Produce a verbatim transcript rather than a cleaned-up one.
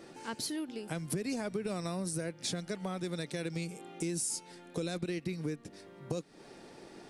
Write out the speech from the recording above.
Absolutely. I'm very happy to announce that Shankar Mahadevan Academy is collaborating with Berkeley